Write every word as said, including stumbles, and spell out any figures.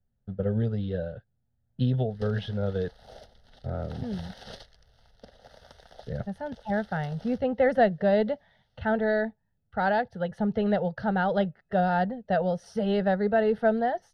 but a really uh, evil version of it. Um, hmm. Yeah. That sounds terrifying. Do you think there's a good counter product, like something that will come out like God that will save everybody from this?